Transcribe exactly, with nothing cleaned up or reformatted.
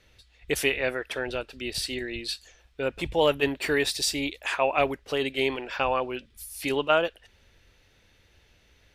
if it ever turns out to be a series. Uh, people have been curious to see how I would play the game and how I would feel about it.